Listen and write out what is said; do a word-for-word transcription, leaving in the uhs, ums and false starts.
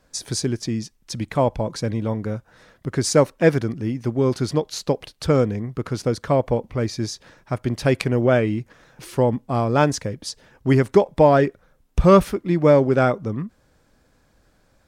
facilities to be car parks any longer, because self-evidently the world has not stopped turning because those car park places have been taken away from our landscapes. We have got by perfectly well without them.